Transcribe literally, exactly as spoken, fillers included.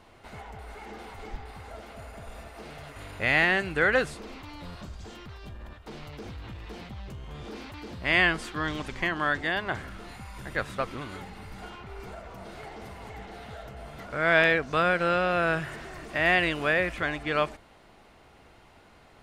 And there it is. And screwing with the camera again. I gotta stop doing that. Alright, but uh anyway, trying to get off